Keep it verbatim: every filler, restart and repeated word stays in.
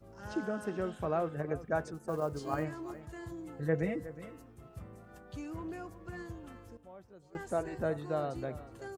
Antigão, você já ouviu falar, o Resgate do Soldado Ryan. Ele é bem... Mostra a brutalidade da, da,